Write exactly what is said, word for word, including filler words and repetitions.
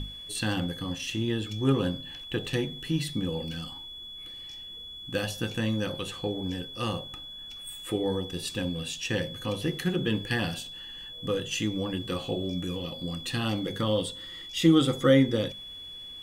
Sign, because she is willing to take piecemeal now. That's the thing that was holding it up for the stimulus check, because it could have been passed, but she wanted the whole bill at one time because she was afraid that